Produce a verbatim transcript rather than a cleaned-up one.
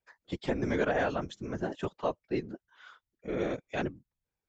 Ki kendime göre ayarlamıştım mesela. Çok tatlıydı. Ee, yani